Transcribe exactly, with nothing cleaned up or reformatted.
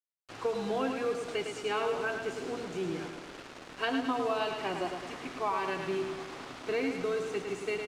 con molho especial antes um dia. Al-Mawal, casa típico árabe, três dois sete sete